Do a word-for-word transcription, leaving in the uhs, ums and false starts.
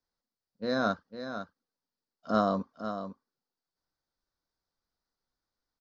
Yeah, yeah. Um, um,